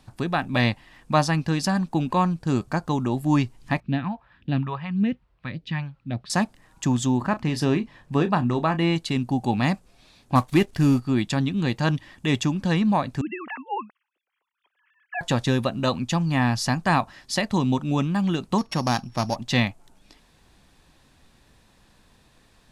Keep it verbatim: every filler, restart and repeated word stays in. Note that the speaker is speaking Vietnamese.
với bạn bè và dành thời gian cùng con thử các câu đố vui, hack não, làm đồ handmade, vẽ tranh, đọc sách, chu du khắp thế giới với bản đồ ba D trên Google Maps, hoặc viết thư gửi cho những người thân để chúng thấy mọi thứ đều đang ổn. Các trò chơi vận động trong nhà sáng tạo sẽ thổi một nguồn năng lượng tốt cho bạn và bọn trẻ.